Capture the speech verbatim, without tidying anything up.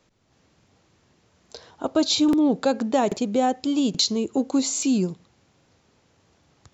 а почему когда тебя отличный укусил